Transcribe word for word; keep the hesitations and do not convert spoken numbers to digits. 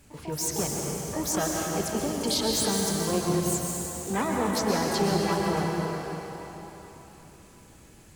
Of your skin. Also, it's beginning to show signs of redness. Now launch the ideal microwave.